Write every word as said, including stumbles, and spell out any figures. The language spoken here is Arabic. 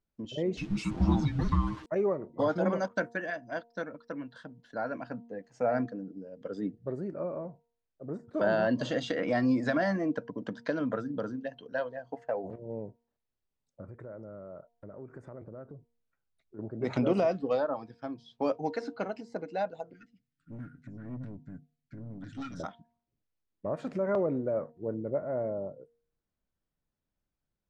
مش ماشي. مش مش برازيل مثلا. ايوه هو عشان تقريبا ب- اكتر فرقه، اكتر اكتر منتخب في العالم اخد كاس العالم كان البرازيل. البرازيل اه اه البرازيل طول فانت عمرها. شا... شا... يعني زمان انت كنت بتتكلم البرازيل، البرازيل ليها تقولها وليها خوفها و... مم. على فكره انا انا اول كاس عالم تابعته، يمكن دي لكن الحاجه دول اصلا. عيال صغيره ما تفهمش. هو هو كاس القارات لسه بتلعب لحد دلوقتي؟ بتلعب لا صح؟ ما اعرفش اتلغى ولا ولا بقى